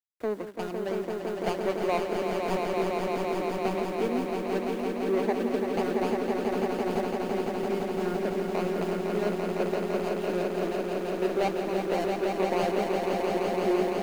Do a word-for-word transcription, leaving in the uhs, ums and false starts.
for the family that was lost in what happened to the family.